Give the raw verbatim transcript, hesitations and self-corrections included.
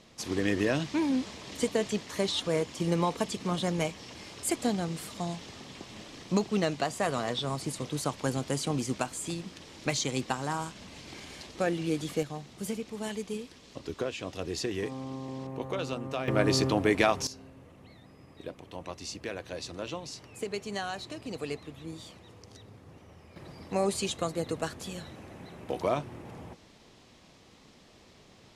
Vous l'aimez bien? Mmh. C'est un type très chouette, il ne ment pratiquement jamais. C'est un homme franc. Beaucoup n'aiment pas ça dans l'agence, ils sont tous en représentation, bisous par-ci, ma chérie par-là. Paul, lui, est différent. Vous allez pouvoir l'aider? En tout cas, je suis en train d'essayer. Pourquoi Sondheim a laissé tomber Gartz? Il a pourtant participé à la création de l'agence. C'est Bettina Raschke qui ne voulait plus de lui. Moi aussi, je pense bientôt partir. Pourquoi?